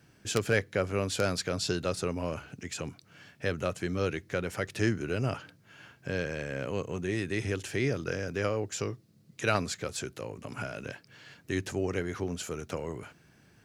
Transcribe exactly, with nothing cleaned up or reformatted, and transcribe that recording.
så fräcka från svenskans sida så de har liksom hävdat att vi mörkade fakturorna. Eh, och och det, det är helt fel. Det, det har också granskats av de här. Det är ju två revisionsföretag